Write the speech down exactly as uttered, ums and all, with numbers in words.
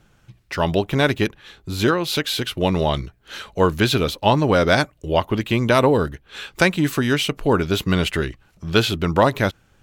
Trumbull, Connecticut, zero six six one one, or visit us on the web at walk with the king dot org. Thank you for your support of this ministry. This has been broadcast